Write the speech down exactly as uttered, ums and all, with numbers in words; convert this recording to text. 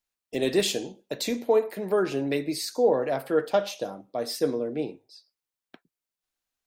In addition, a two-point conversion may be scored after a touchdown by similar means.